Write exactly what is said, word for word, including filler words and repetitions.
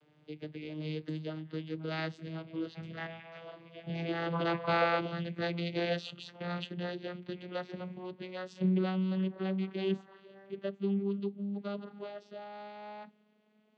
Ini itu jam tujuh belas lima puluh sembilan. Ya, berapa menit lagi guys? Sekarang sudah jam tujuh belas lima puluh, tinggal sembilan menit lagi guys. Kita tunggu untuk membuka berpuasa.